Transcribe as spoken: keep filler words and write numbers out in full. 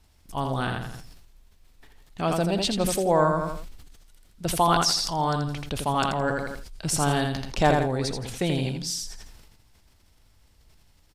online. Now, as I mentioned before, the fonts on DaFont are assigned categories or themes.